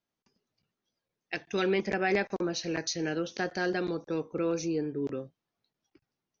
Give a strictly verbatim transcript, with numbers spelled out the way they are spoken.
Actualment treballa com a seleccionador estatal de motocròs i enduro.